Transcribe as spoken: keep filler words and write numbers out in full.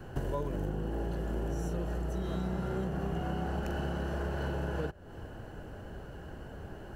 On va où là? Sortie.